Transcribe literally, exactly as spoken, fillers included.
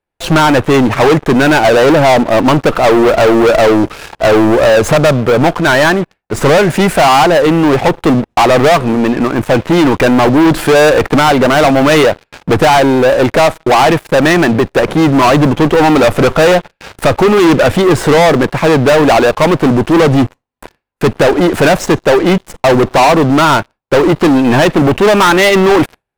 معنى تاني، حاولت ان انا الاقي لها منطق او او او او سبب مقنع. يعني اصرار الفيفا على انه يحط على الرغم من انه انفانتينو كان موجود في اجتماع الجمعيه العموميه بتاع الكاف وعارف تماما بالتاكيد مواعيد بطوله الامم الافريقيه، فكونه يبقى في اصرار من الاتحاد الدولي على اقامه البطوله دي في التوقيت في نفس التوقيت او بالتعارض مع توقيت نهايه البطوله، معناه انه